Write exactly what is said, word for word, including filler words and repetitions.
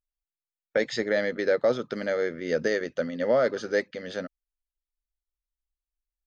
Päikesekreemi pidev kasutamine võib viia D-vitamiini vaeguse tekkimiseni.